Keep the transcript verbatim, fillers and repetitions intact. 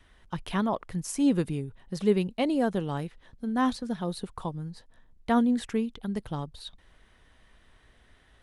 I cannot conceive of you as living any other life than that of the House of Commons, Downing Street and the clubs.